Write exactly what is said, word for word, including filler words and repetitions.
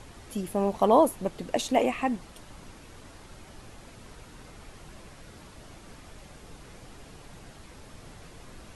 فخلاص ما بتبقاش لاقيه حد.